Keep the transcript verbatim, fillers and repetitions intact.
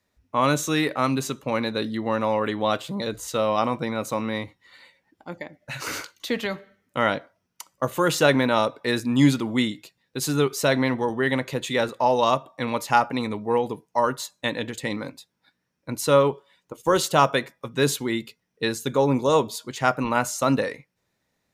Honestly, I'm disappointed that you weren't already watching it, so I don't think that's on me. Okay. True, true. All right. Our first segment up is News of the Week. This is the segment where we're going to catch you guys all up in what's happening in the world of arts and entertainment. And so the first topic of this week is the Golden Globes, which happened last Sunday.